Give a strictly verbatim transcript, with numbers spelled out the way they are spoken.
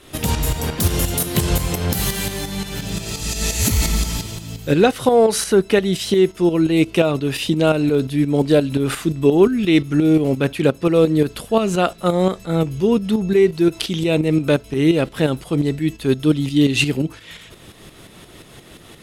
La France qualifiée pour les quarts de finale du mondial de football. Les Bleus ont battu la Pologne trois à un. Un beau doublé de Kylian Mbappé après un premier but d'Olivier Giroud.